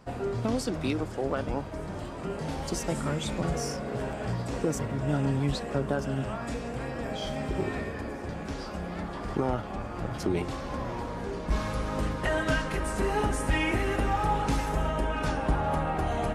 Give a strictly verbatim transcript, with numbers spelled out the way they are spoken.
That was a beautiful wedding. Just like ours was. Feels like a million years ago, doesn't it? Nah, not to me. And I can still see